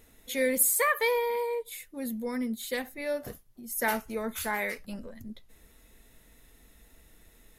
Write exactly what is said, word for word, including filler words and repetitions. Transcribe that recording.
Richard Savage was born in Sheffield, South Yorkshire, England.